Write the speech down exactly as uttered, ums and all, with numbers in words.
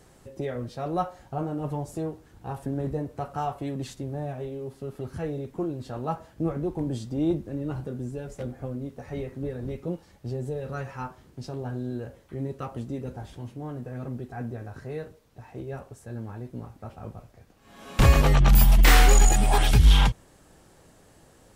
تاعو ان شاء الله رانا نافونسيو في الميدان الثقافي والاجتماعي وفي الخيري كل ان شاء الله. نوعدكم بجديد اني نهضر بزاف، سامحوني. تحيه كبيره لكم. الجزائر رايحه ان شاء الله لون ايطاب جديده تاع الشونجمون، ندعي ربي تعدي على خير. تحيه والسلام عليكم ورحمه الله وبركاته.